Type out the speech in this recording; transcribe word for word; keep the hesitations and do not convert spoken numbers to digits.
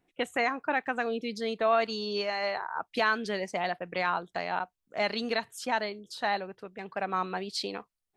che sei ancora a casa con i tuoi genitori eh, a piangere se hai la febbre alta e a, e a ringraziare il cielo che tu abbia ancora mamma vicino.